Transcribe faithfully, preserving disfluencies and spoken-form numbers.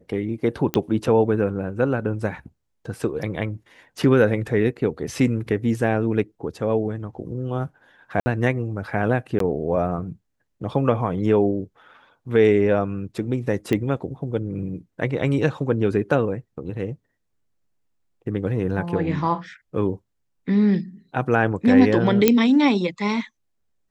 cái cái thủ tục đi châu Âu bây giờ là rất là đơn giản. Thật sự anh anh chưa bao giờ anh thấy kiểu cái xin cái visa du lịch của châu Âu ấy nó cũng ờ, khá là nhanh mà khá là kiểu ờ, nó không đòi hỏi nhiều về ờm, chứng minh tài chính và cũng không cần, anh anh nghĩ là không cần nhiều giấy tờ ấy kiểu như thế, thì mình có thể là Ồ vậy kiểu hả? ừ Ừ. apply một Nhưng mà cái tụi mình ờ, đi mấy ngày vậy ta?